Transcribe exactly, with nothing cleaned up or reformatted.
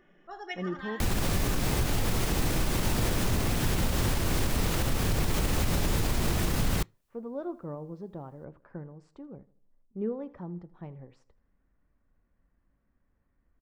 ก็คือเป็นธรรมะFor the little girl was a daughter of Colonel Stewart, newly come to Pinehurst.